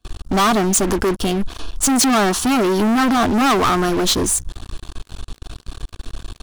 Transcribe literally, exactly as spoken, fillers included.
"Madam," said the good king, "since you are a fairy, you no doubt know all my wishes."